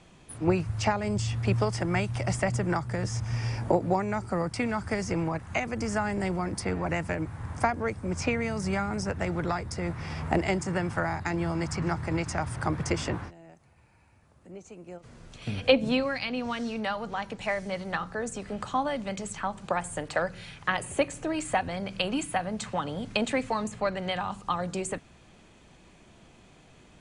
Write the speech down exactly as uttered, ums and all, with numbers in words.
We challenge people to make a set of knockers, or one knocker or two knockers in whatever design they want to, whatever fabric, materials, yarns that they would like to, and enter them for our annual Knitted Knocker Knit-Off competition. The Knitting Guild. If you or anyone you know would like a pair of knitted knockers, you can call the Adventist Health Breast Center at six three seven, eight seven two zero. Entry forms for the knit-off are due September